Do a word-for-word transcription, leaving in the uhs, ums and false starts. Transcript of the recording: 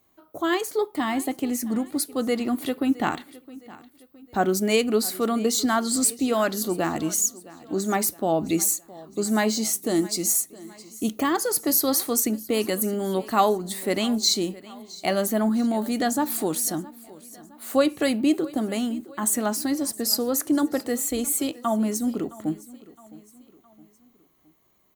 Quais locais aqueles grupos poderiam frequentar? Para os negros foram destinados os piores lugares, os mais pobres, os mais distantes. E caso as pessoas fossem pegas em um local diferente, elas eram removidas à força. Foi proibido também as relações das pessoas que não pertencessem ao mesmo grupo.